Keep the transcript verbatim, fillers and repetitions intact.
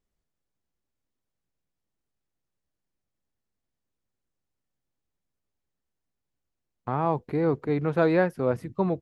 Ah, ok, ok, no sabía eso. Así como